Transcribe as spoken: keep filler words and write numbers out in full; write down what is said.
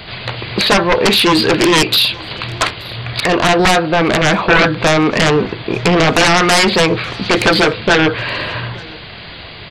several issues of each. And I love them, and I hoard them, and, you know, they're amazing because of their